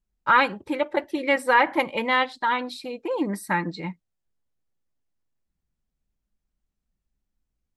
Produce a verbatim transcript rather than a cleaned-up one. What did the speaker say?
Aynı, telepatiyle zaten enerji de aynı şey değil mi sence?